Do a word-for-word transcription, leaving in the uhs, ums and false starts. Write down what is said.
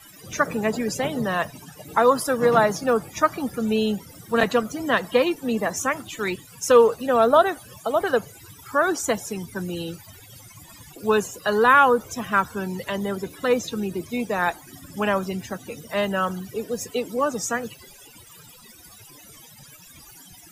trucking, as you were saying that, I also realized, you know, trucking for me, when I jumped in that, gave me that sanctuary. So, you know, a lot of a lot of the processing for me was allowed to happen, and there was a place for me to do that when I was in trucking, and um, it was it was a sanctuary.